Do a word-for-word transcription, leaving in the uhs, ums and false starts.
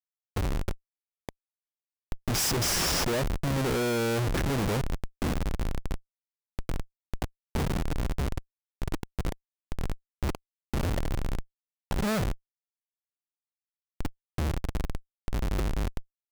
ist das sehr viel äh, schwieriger.